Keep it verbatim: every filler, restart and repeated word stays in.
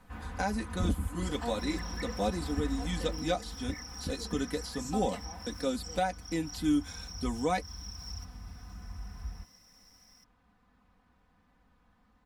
As it goes through the body, the body's already used up the oxygen, so it's going to get some more. It goes back into the right